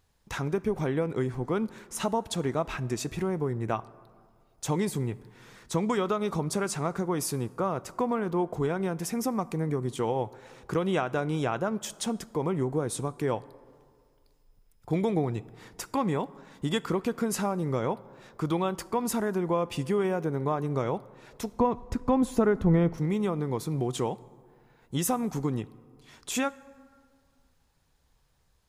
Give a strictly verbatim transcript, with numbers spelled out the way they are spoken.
당대표 관련 의혹은 사법 처리가 반드시 필요해 보입니다. 정인숙님, 정부 여당이 검찰을 장악하고 있으니까 특검을 해도 고양이한테 생선 맡기는 격이죠. 그러니 야당이 야당 추천 특검을 요구할 수밖에요. 공공공오님, 특검이요? 이게 그렇게 큰 사안인가요? 그동안 특검 사례들과 비교해야 되는 거 아닌가요? 특검, 특검 수사를 통해 국민이 얻는 것은 뭐죠? 이삼구구님, 취약